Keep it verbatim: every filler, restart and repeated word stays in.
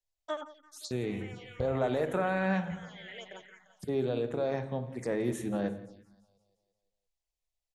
Sí, pero la letra, sí, la letra es complicadísima.